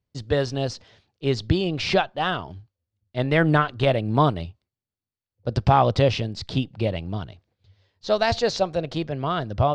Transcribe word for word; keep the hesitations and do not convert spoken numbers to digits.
business is being shut down, and they're not getting money, but the politicians keep getting money. So that's just something to keep in mind. The